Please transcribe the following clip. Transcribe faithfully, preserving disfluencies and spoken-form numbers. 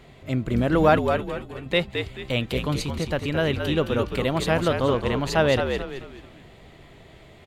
En primer lugar, en qué consiste esta tienda del kilo, pero queremos saberlo todo, queremos saber